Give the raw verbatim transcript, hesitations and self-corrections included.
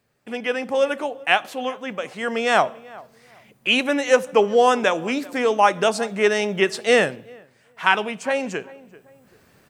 Even getting political? Absolutely, but hear me out. Even if the one that we feel like doesn't get in gets in, how do we change it?